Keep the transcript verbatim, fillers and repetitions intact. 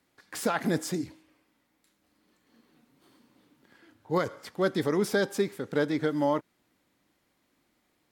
gesegnet sein. Gut, gute Voraussetzung für die Predigt heute Morgen.